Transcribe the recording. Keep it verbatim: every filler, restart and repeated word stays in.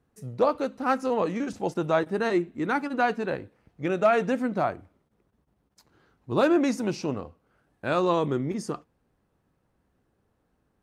You're supposed to die today. You're not going to die today. You're going to die at a different time.